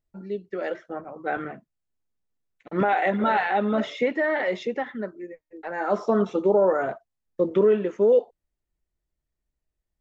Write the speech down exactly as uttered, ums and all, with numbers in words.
اللي بتبقى رخمة بأمان. اما اما اما الشتاء الشتاء احنا ب... انا اصلا في دور في الدور اللي فوق.